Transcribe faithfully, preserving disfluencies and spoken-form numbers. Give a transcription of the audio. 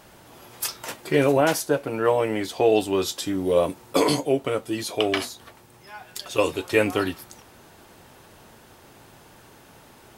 Okay, the last step in drilling these holes was to um, open up these holes so the ten thirty